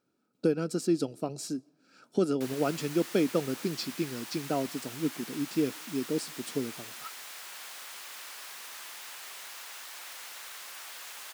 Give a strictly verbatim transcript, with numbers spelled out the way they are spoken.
对，那这是一种方式，或者我们完全就被动的定期定额进到这种日股的 E T F 也都是不错的方法。